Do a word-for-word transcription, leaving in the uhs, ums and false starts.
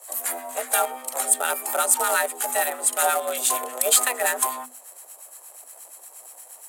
Então, próxima, próxima live que teremos para hoje no Instagram